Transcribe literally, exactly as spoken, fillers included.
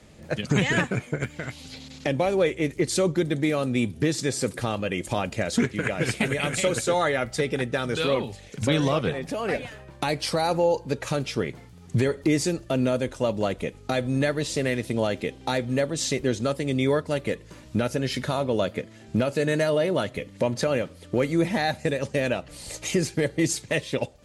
Yeah. And by the way, it, it's so good to be on the Business of Comedy podcast with you guys. I mean, I'm so sorry I've taken it down this no, road. We love it. Antonio, I travel the country. There isn't another club like it. I've never seen anything like it. I've never seen, there's nothing in New York like it. Nothing in Chicago like it. Nothing in L A like it. But I'm telling you, what you have in Atlanta is very special.